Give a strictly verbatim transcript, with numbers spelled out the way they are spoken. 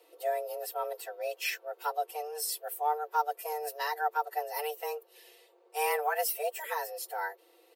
doing in this moment to reach Republicans, reform Republicans, MAGA Republicans, anything, and what his future has in store.